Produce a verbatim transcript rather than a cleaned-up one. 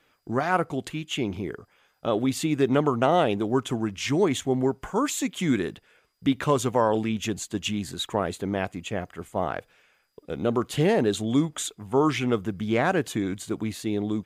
Radical teaching here. Uh, we see that number nine, that we're to rejoice when we're persecuted because of our allegiance to Jesus Christ in Matthew chapter five. Uh, number ten is Luke's version of the Beatitudes that we see in Luke